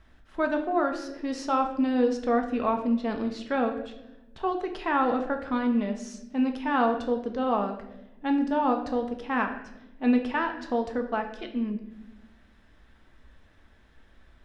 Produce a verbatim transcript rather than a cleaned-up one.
For the horse, whose soft nose Dorothy often gently stroked, told the cow of her kindness, and the cow told the dog, and the dog told the cat, and the cat told her black kitten.